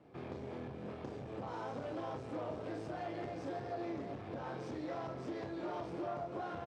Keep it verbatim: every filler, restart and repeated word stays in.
Padre nostro che sei nei cieli, dacci oggi il nostro pane.